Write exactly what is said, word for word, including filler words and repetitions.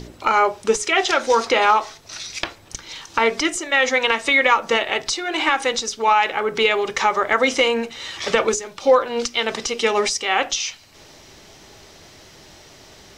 uh, the sketch I've worked out, I did some measuring and I figured out that at two and a half inches wide I would be able to cover everything that was important in a particular sketch.